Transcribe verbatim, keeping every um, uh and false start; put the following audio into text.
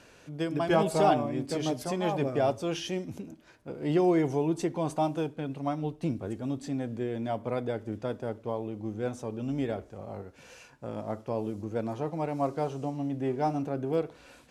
de, de mai mulți ani, și ține și de piață și e o evoluție constantă pentru mai mult timp, adică nu ține de, neapărat de activitatea actualului guvern sau de numirea actualului guvern. Așa cum a remarcat și domnul Midegan, într-adevăr,